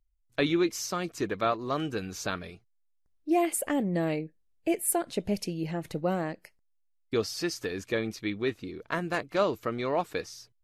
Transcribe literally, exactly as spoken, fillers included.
Are you excited about London, Sammy? Yes and no. It's such a pity you have to work. Your sister is going to be with you, and that girl from your office.